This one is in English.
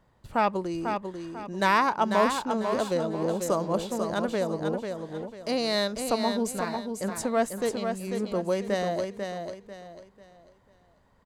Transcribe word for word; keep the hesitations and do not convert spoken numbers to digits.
Probably, probably not emotionally not available, so emotionally unavailable, unavailable, and, and someone who's someone not who's interested, interested in you the way that, the way that